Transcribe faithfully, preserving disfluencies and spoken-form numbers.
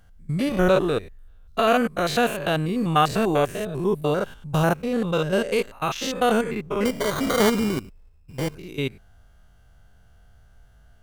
मी भडकलोय, कारण प्रशासकांनी माझ्या व्हॉट्सअॅप ग्रुपवर भारतीयांबद्दल एक आक्षेपार्ह टिप्पणी प्रसिद्ध होऊ दिली. एक